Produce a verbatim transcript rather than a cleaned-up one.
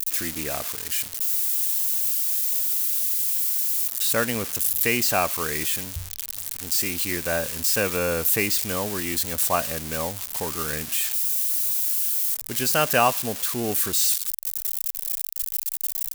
three D operation. Starting with the face operation, you can see here that instead of a face mill, we're using a flathead mill, quarter inch, which is not the optimal tool for